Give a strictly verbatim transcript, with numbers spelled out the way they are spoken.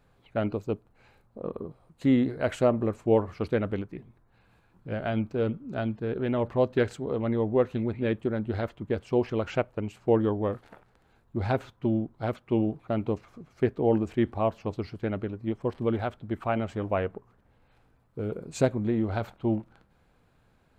kind of the uh, key example for sustainability. Uh, and um, and uh, in our projects, when you're working with nature and you have to get social acceptance for your work, you have to have to kind of fit all the three parts of the sustainability. First of all, you have to be financially viable. Uh, secondly, you have to